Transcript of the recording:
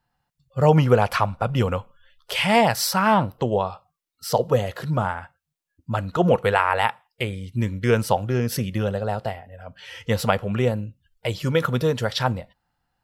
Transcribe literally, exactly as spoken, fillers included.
เรามีเวลาทำแป๊บเดียวเนาะแค่สร้างตัวซอฟต์แวร์ขึ้นมามันก็หมดเวลาแล้วไอ้หนึ่งเดือนสองเดือนสี่เดือนแล้วก็แล้วแต่นะครับอย่างสมัยผมเรียนไอ้ Human Computer Interaction เนี่ย